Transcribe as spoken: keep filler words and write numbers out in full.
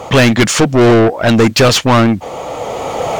playing good football and they just weren't